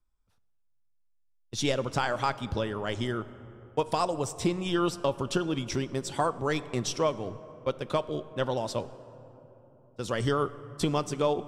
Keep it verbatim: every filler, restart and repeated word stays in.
She had a retired hockey player right here. What followed was ten years of fertility treatments, heartbreak, and struggle, but the couple never lost hope. Says right here, two months ago,